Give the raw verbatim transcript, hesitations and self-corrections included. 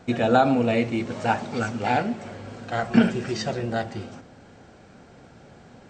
Di dalam mulai dipecah pelan-pelan karena diviserin tadi.